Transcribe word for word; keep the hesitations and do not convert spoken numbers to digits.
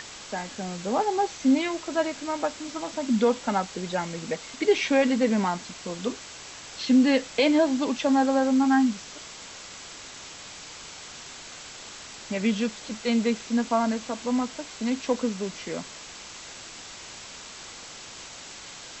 Sen kanadı var ama sineğe o kadar yakından baktığımız zaman sanki dört kanatlı bir canlı gibi. Bir de şöyle de bir mantık kurdum. Şimdi en hızlı uçan aralarından hangisi? Ya vücut kitle indeksini falan hesaplamazsak sinek çok hızlı uçuyor.